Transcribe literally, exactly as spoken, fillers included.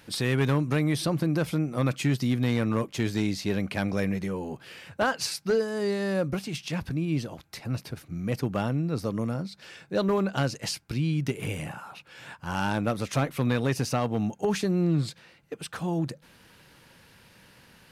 Say we don't bring you something different on a Tuesday evening on Rock Tuesdays here in Camglen Radio. That's the uh, British-Japanese alternative metal band, as they're known as. They're known as Esprit d'Air. And that was a track from their latest album, Oceans. It was called